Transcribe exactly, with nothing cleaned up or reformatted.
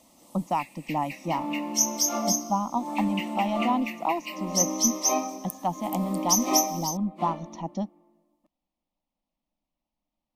und sagte gleich ja. Es war auch an dem Freier gar nichts auszusetzen, als dass er einen ganz blauen Bart hatte